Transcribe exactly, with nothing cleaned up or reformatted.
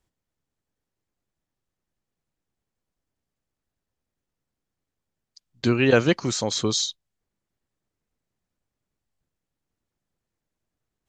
De riz avec ou sans sauce?